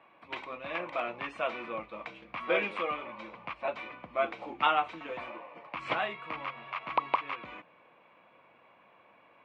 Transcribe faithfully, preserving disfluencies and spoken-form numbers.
بکنه برنده صد هزار تا میشه. بریم سراغ ویدیو. صد بعد هر هفته جایزه ده. سعی کن